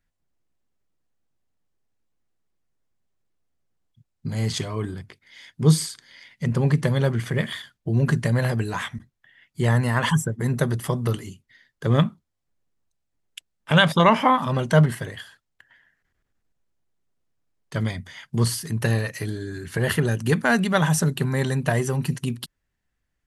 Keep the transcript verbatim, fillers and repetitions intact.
ماشي اقول لك. بص، انت ممكن تعملها بالفراخ وممكن تعملها باللحمه، يعني على حسب انت بتفضل ايه. تمام. انا بصراحه عملتها بالفراخ. تمام. بص انت، الفراخ اللي هتجيبها هتجيبها على حسب الكميه اللي انت عايزها. ممكن تجيب